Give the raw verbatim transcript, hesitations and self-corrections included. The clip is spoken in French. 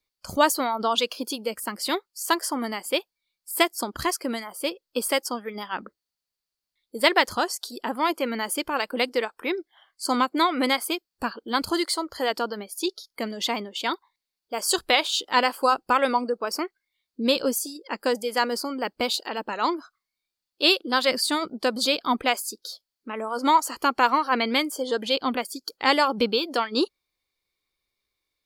trois sont en danger critique d'extinction, cinq sont menacés, sept sont presque menacés et sept sont vulnérables. Les albatros, qui avant étaient menacés par la collecte de leurs plumes, sont maintenant menacés par l'introduction de prédateurs domestiques, comme nos chats et nos chiens, la surpêche, à la fois par le manque de poissons, mais aussi à cause des hameçons de la pêche à la palangre, et l'injection d'objets en plastique. Malheureusement, certains parents ramènent même ces objets en plastique à leurs bébés dans le nid.